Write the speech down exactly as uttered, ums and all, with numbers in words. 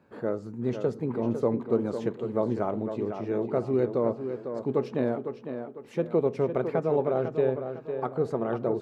s nešťastným koncom, ktorý nás všetkých veľmi zarmutil. Čiže ukazuje to skutočne všetko to, čo predchádzalo vražde, ako sa vražda